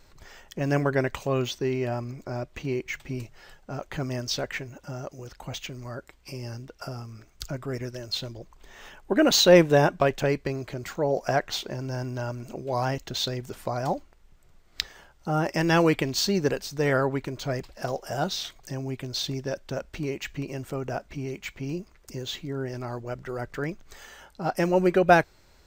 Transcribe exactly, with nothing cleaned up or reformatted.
And then we're going to close the um, uh, P H P uh, command section uh, with question mark and um, a greater than symbol. We're going to save that by typing Control X and then um, Y to save the file. Uh, and now we can see that it's there. We can type L S and we can see that uh, P H P info dot P H P is here in our web directory. Uh, and when we go back